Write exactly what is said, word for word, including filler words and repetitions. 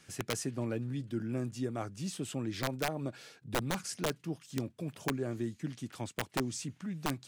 C'est passé dans la nuit de lundi à mardi. Ce sont les gendarmes de Mars-la-Tour qui ont contrôlé un véhicule qui transportait aussi plus d'un